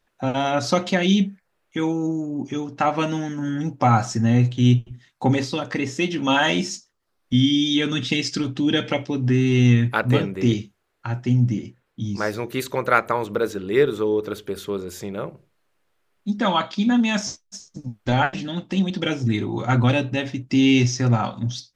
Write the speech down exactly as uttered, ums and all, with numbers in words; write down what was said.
Ah, só que aí eu eu tava num, num impasse, né? Que começou a crescer demais e eu não tinha estrutura para poder Atender. manter, atender Mas isso. não quis contratar uns brasileiros ou outras pessoas assim, não? Então, aqui na minha cidade não tem muito brasileiro. Agora deve ter, sei lá, uns